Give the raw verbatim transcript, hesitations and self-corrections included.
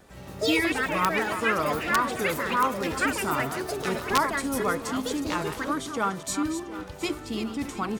Here's Robert Furrow, pastor of Calvary Tucson, with part two of our teaching out of First John two, fifteen through twenty-five.